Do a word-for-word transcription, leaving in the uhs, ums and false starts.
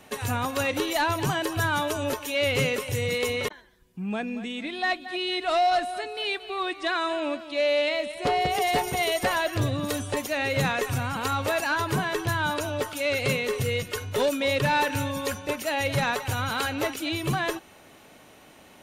सांवरिया मनाऊं कैसे, मंदिर लगी रोशनी बुझाऊं कैसे, मेरा रूस गया सांवरा मनाऊं कैसे, ओ मेरा रूठ गया कान जी मन।